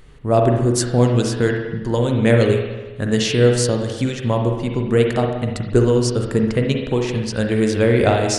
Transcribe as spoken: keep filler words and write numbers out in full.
Robin Hood's horn was heard, blowing merrily, and the sheriff saw the huge mob of people break up into billows of contending portions under his very eyes.